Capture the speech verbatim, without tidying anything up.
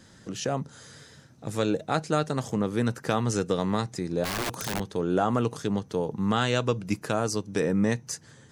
לשם, אבל לאט לאט אנחנו נבין עד כמה זה דרמטי, לאן לוקחים אותו, למה לוקחים אותו, מה היה בבדיקה הזאת באמת